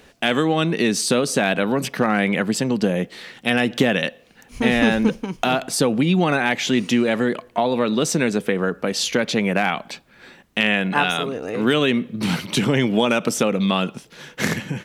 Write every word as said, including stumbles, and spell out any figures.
Everyone is so sad. Everyone's crying every single day. And I get it. And uh, so we want to actually do every all of our listeners a favor by stretching it out. And absolutely. Um, really doing one episode a month.